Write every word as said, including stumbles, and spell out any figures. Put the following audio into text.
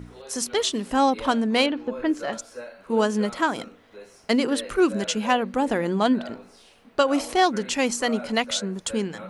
Suspicion fell upon the maid of the princess, who was an Italian, and it was proved that she had a brother in London, but we failed to trace any connection between them.